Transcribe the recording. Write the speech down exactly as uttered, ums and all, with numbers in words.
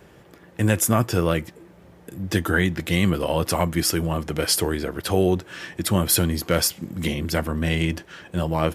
And that's not to like degrade the game at all. It's obviously one of the best stories ever told. It's one of Sony's best games ever made, and a lot of